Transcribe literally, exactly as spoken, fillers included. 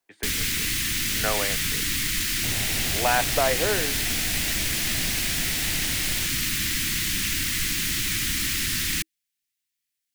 Signature. No answer. Last I heard.